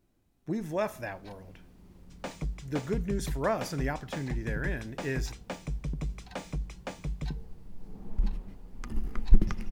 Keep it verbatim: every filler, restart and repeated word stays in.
We've left that world. The good news for us and the opportunity therein is